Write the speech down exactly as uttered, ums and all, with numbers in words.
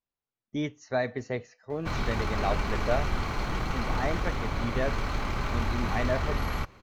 Die zwei bis sechs grundständigen Laubblätter sind einfach gefiedert und in einer